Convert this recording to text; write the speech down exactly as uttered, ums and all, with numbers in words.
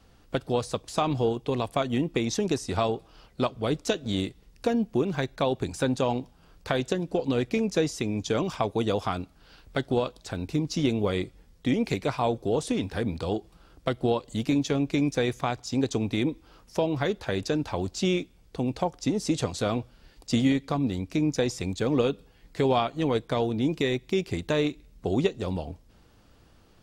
不過十三號到立法院備詢嘅時候，駱偉質疑根本係舊瓶新裝，提振國內經濟成長效果有限。不過陳添枝認為短期嘅效果雖然睇唔到，不過已經將經濟發展嘅重點放喺提振投資同拓展市場上。至於今年經濟成長率，佢話因為舊年嘅基期低，保一有望。